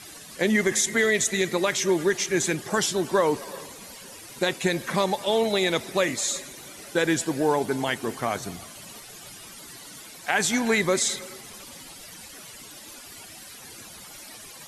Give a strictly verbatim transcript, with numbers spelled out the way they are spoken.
and you've experienced the intellectual richness and personal growth that can come only in a place that is the world in microcosm. As you leave us,